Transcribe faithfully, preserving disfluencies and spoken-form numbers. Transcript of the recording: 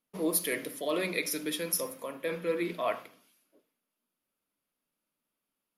hosted the following exhibitions of contemporary art.